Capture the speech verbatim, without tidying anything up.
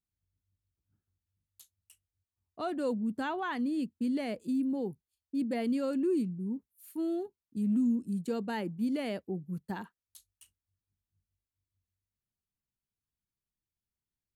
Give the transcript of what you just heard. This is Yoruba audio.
Odò Ògùtà wà ní ìpínlẹ̀ Imo, ibẹ̀ ni olú-ìlú fún ìlú ìjọba ìbílẹ̀ Ògùtà.